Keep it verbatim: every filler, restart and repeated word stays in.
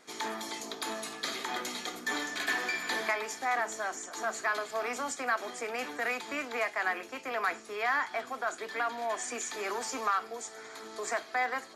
Καλησπέρα σας. Σας καλωσορίζω στην απόψινή τρίτη διακαναλική τηλεμαχία, έχοντας δίπλα μου ως ισχυρούς συμμάχους τους εκπαίδευτους